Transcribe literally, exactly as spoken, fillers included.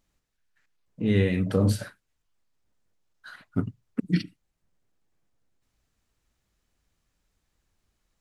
Y entonces,